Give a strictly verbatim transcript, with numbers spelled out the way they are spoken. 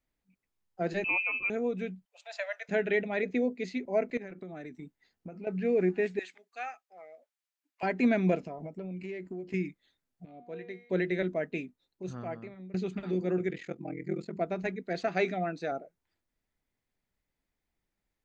अजय देवगन है वो, जो उसने सेवेंटी थर्ड रेड मारी थी, वो किसी और के घर पे मारी थी। मतलब जो रितेश देशमुख का पार्टी मेंबर था, मतलब उनकी एक वो थी पॉलिटिक पॉलिटिकल पार्टी, उस हाँ पार्टी हाँ। मेंबर से उसने दो करोड़ की रिश्वत मांगी थी, और उसे पता था कि पैसा हाई कमांड से आ रहा है।